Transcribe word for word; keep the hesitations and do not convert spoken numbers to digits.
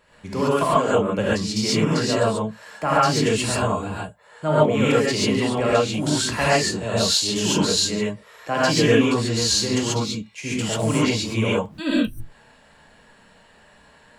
都会放在我们本期节目的介绍中，大家记得去参考看看。那我们也有在简介中标记故事开始还有结束的时间，大家记得利用这些时间戳记去重复练习听用。嗯。